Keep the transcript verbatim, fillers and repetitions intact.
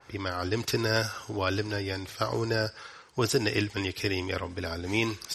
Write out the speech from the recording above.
بما علمتنا وعلمنا ينفعنا وزدنا علما يا كريم يا رب العالمين.